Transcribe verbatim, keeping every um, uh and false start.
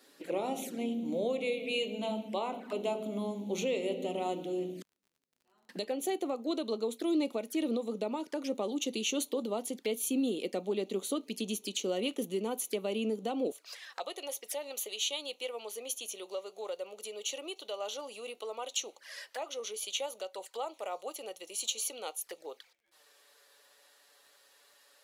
Красный, море видно, парк под окном. Уже это радует. До конца этого года благоустроенные квартиры в новых домах также получат еще сто двадцать пять семей. Это более трёхсот пятидесяти человек из двенадцати аварийных домов. Об этом на специальном совещании первому заместителю главы города Мугдину Чермиту доложил Юрий Поломарчук. Также уже сейчас готов план по работе на две тысячи семнадцатый год.